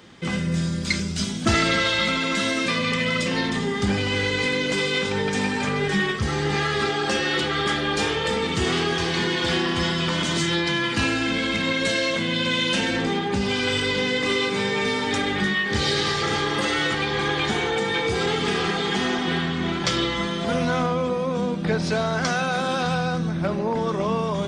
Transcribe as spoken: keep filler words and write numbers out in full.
كسام حمور